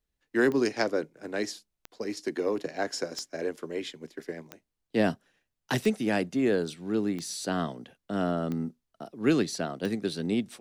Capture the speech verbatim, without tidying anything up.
you're able to have a, a nice place to go to access that information with your family. Yeah. I think the idea is really sound, um, uh, really sound. I think there's a need for